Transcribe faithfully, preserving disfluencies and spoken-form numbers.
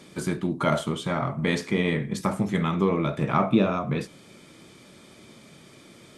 desde tu caso? O sea, ¿ves que está funcionando la terapia? ¿Ves